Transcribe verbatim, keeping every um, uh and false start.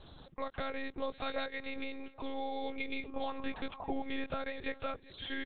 Placarei, não saga, inimin, cu, inimin, one, liquid, cu, militare, injectați,